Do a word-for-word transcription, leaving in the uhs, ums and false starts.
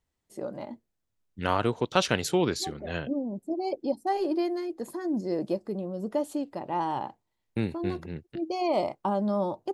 ですよね。なるほど、確かにそうですなんか、よね。うん、それ、野菜入れないとさんじゅう逆に難しいから、うん、うん、そんな感うん。じで、あの、やっ